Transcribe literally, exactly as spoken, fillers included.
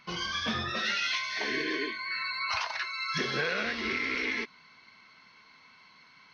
何